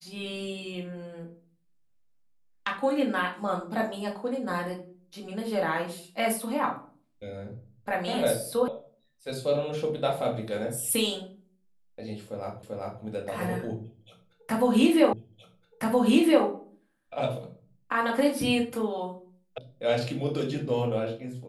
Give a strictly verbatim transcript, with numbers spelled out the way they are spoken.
de a culinária, mano, pra mim a culinária de Minas Gerais é surreal. É. Pra mim é Cara, surreal. vocês foram no Chopp da Fábrica, né? Sim, A gente foi lá, foi lá, a comida tava cara, horrível. tava horrível, tava horrível. Ah, Ah, não acredito. eu acho que mudou de dono, eu acho que eles